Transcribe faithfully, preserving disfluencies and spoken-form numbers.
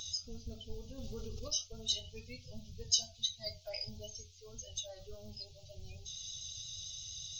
Methode wurde ursprünglich entwickelt, um die Wirtschaftlichkeit bei Investitionsentscheidungen in Unternehmen